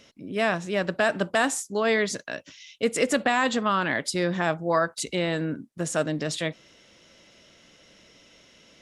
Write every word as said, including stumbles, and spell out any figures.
Yes. Yeah. The be- the best lawyers, uh, it's, it's a badge of honor to have worked in the Southern District.